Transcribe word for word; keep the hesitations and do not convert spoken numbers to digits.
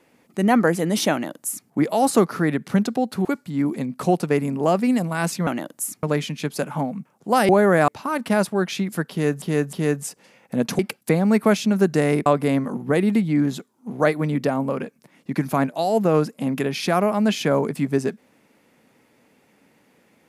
The number's in the show notes. We also created Printable to equip you in cultivating loving and lasting notes. relationships at home, like Boy Royale podcast worksheet for kids, kids, kids, and a Twig family question of the day game ready to use right when you download it. You can find all those and get a shout out on the show if you visit